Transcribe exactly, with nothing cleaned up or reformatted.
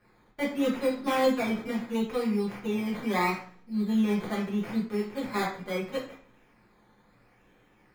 If your personalization vehicle you'll stay as you are, even though somebody super has activated.